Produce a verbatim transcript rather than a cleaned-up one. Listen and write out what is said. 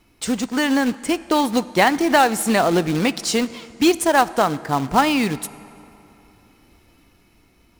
Çocuklarının tek dozluk gen tedavisini alabilmek için bir taraftan kampanya yürütüp